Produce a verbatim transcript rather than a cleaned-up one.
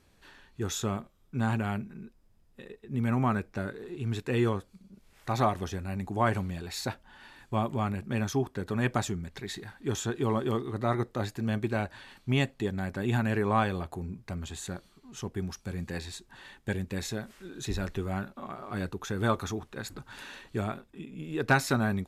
jossa nähdään nimenomaan, että ihmiset ei ole tasa-arvoisia näin niin kuin vaihdon mielessä, vaan, vaan että meidän suhteet on epäsymmetrisiä, jossa, jolla, joka tarkoittaa sitten, että meidän pitää miettiä näitä ihan eri lailla kuin tämmöisessä sopimusperinteessä perinteessä sisältyvään ajatukseen velkasuhteesta. Ja, ja tässä näin niin